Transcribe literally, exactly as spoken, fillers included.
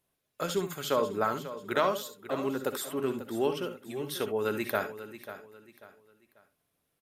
És un fesol blanc, gros, amb una textura untuosa i un sabor delicat.